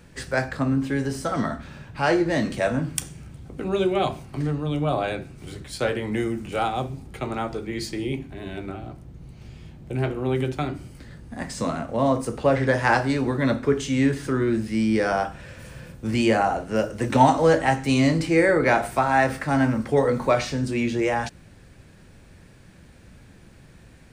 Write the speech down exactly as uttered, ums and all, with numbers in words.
Back coming through the summer. How you been, Kevin? I've been really well. I've been really well. I had this exciting new job coming out to D C and uh, been having a really good time. Excellent. Well, it's a pleasure to have you. We're going to put you through the uh, the uh, the the gauntlet at the end here. We got five kind of important questions we usually ask.